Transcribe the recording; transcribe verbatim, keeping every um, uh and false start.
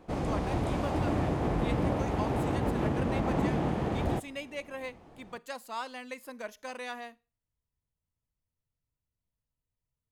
ਤੁਹਾਡਾ ਕੀ ਮਤਲਬ ਹੈ ਕਿ ਇੱਥੇ ਕੋਈ ਆਕਸੀਜਨ ਸਿਲੰਡਰ ਨਹੀਂ ਬਚਿਆ? ਕੀ ਤੁਸੀਂ ਨਹੀਂ ਦੇਖ ਰਹੇ ਕਿ ਬੱਚਾ ਸਾਹ ਲੈਣ ਲਈ ਸੰਘਰਸ਼ ਕਰ ਰਿਹਾ ਹੈ?